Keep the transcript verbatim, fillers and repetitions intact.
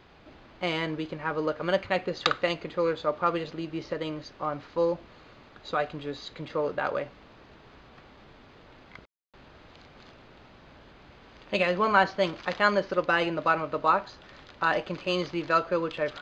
and we can have a look. I'm going to connect this to a fan controller, so I'll probably just leave these settings on full so I can just control it that way. Hey guys, one last thing. I found this little bag in the bottom of the box. Uh, it contains the Velcro, which I've